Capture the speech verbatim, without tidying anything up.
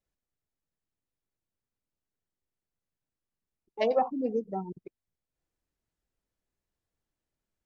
هيبقى حلو جدا.